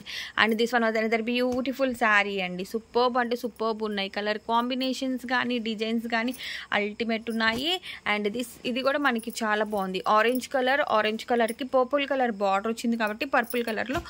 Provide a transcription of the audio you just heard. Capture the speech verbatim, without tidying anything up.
And this one was another beautiful sari అండి. Superb అంటే superb ఉన్నాయి. కలర్ కాంబినేషన్స్ కానీ డిజైన్స్ కానీ అల్టిమేట్ ఉన్నాయి. అండ్ దిస్ ఇది కూడా మనకి చాలా బాగుంది. ఆరెంజ్ కలర్ ఆరెంజ్ కలర్కి పర్పుల్ కలర్ బార్డర్ వచ్చింది కాబట్టి పర్పుల్ కలర్లో